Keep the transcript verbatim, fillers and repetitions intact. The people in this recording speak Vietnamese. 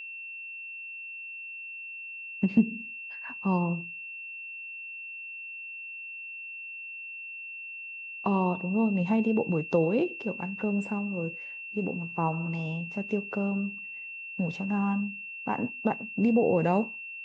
Ờ. Ờ đúng rồi, mình hay đi bộ buổi tối ấy, kiểu ăn cơm xong rồi đi bộ một vòng nè cho tiêu cơm, ngủ cho ngon. Bạn bạn đi bộ ở đâu?